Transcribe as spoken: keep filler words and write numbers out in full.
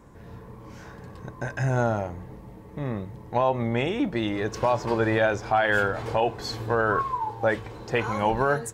hmm. Well, maybe it's possible that he has higher hopes for, like, taking over.